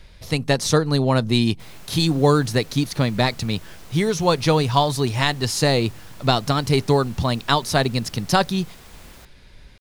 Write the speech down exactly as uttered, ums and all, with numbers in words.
I think that's certainly one of the key words that keeps coming back to me. Here's what Joey Halzle had to say about Dont'e Thornton playing outside against Kentucky.